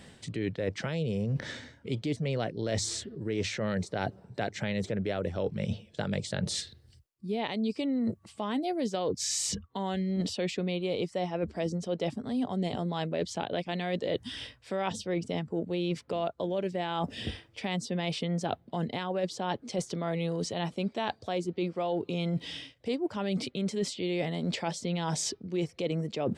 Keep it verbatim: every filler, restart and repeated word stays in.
to do their training, it gives me like less reassurance that that trainer is going to be able to help me, if that makes sense. Yeah, and you can find their results on social media if they have a presence, or definitely on their online website. Like I know that for us, for example, we've got a lot of our transformations up on our website, testimonials, and I think that plays a big role in people coming to, into the studio and entrusting us with getting the job